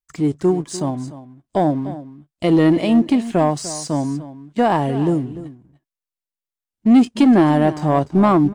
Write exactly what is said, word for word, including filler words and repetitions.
Skriv ord som om eller en enkel fras som jag är lugn. Nyckeln är att ha ett mantra